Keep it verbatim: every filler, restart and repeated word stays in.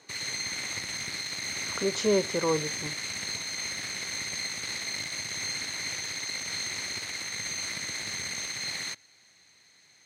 включи эти ролики.